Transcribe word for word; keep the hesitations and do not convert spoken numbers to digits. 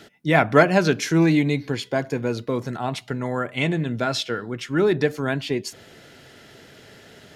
Yeah, Brett has a truly unique perspective as both an entrepreneur and an investor, which really differentiates